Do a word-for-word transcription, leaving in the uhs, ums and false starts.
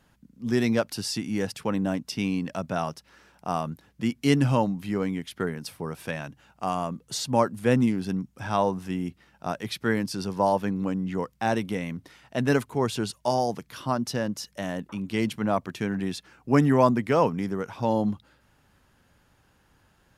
leading up to C E S twenty nineteen about um, the in-home viewing experience for a fan, um, smart venues and how the uh, experience is evolving when you're at a game. And then, of course, there's all the content and engagement opportunities when you're on the go, neither at home